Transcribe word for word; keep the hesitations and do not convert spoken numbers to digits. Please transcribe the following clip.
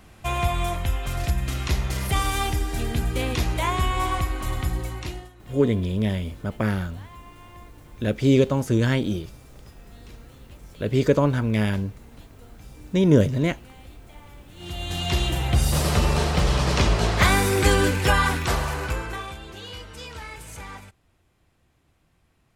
พูดอย่างนี้ไงมะปางแล้วพี่ก็ต้องซื้อให้อีกแล้วพี่ก็ต้องทำงานนี่เหนื่อยนะเนี่ย